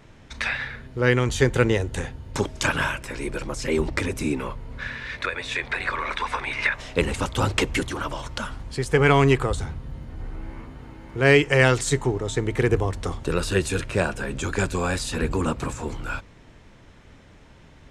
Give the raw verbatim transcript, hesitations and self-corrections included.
Lei non c'entra niente. Puttanate, Lieberman, sei un cretino. Tu hai messo in pericolo la tua famiglia e l'hai fatto anche più di una volta. Sistemerò ogni cosa. Lei è al sicuro se mi crede morto. Te la sei cercata, hai giocato a essere gola profonda.